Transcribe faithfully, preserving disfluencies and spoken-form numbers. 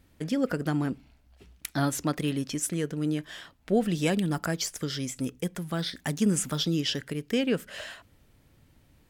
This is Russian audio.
Дело, когда мы смотрели эти исследования по влиянию на качество жизни. Это важ... один из важнейших критериев.